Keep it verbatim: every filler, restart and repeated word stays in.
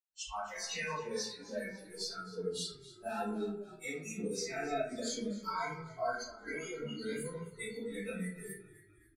Podcast Channel es interesante en vivo. Descarga la aplicación iHeartRadio en tu teléfono completamente.